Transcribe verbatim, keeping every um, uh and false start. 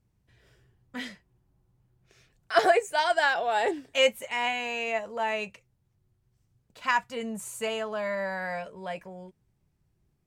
Oh, I saw that one. It's a, like, Captain Sailor, like,